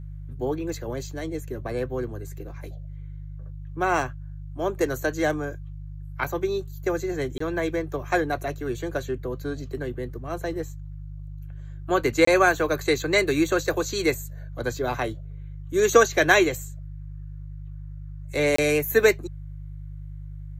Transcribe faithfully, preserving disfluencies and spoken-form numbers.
ボーリングしか応援しないんですけど、バレーボールもですけど、はい。まあ、モンテのスタジアム、遊びに来てほしいですね。いろんなイベント、春、夏、秋冬、春夏秋冬を通じてのイベント満載です。モンテ ジェイワン 昇格して初年度優勝してほしいです。私は、はい。優勝しかないです。えー、すべて、